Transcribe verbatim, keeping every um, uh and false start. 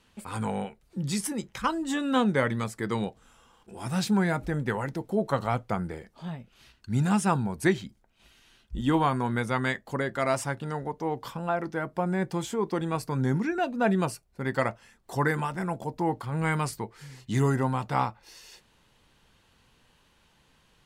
あの実に単純なんでありますけども、私もやってみて割と効果があったんで、はい、皆さんもぜひヨガの目覚め、これから先のことを考えるとやっぱね、年を取りますと眠れなくなります。それからこれまでのことを考えますといろいろまた